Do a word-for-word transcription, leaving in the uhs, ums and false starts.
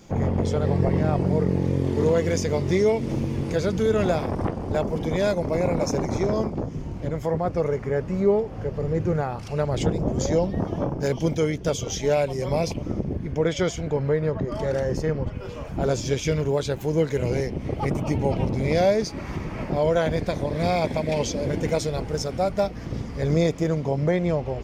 que son acompañadas por Uruguay Crece Contigo, que ayer tuvieron la, la oportunidad de acompañar a la selección en un formato recreativo que permite una, una mayor inclusión desde el punto de vista social y demás, y por ello es un convenio que, que agradecemos a la Asociación Uruguaya de Fútbol que nos dé este tipo de oportunidades. Ahora en esta jornada estamos, en este caso en la empresa Tata, el M I E S tiene un convenio con